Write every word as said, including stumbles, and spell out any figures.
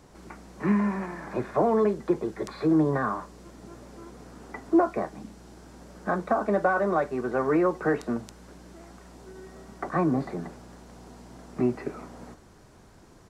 If only Dippy could see me now. Look at me. I'm talking about him like he was a real person. I miss him. Me too.